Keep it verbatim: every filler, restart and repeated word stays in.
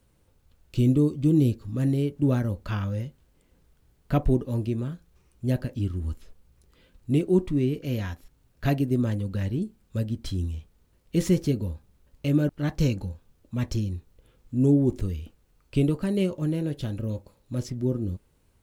kendo jonek mane dwaro kawe kapod ongima nyaka ir ruoth. Ne otweye e yath ka gidhi manyo gari magiting'e. E sechego ema ratego matin nowuothoe, kendo kane oneno chandruok ma sibuorno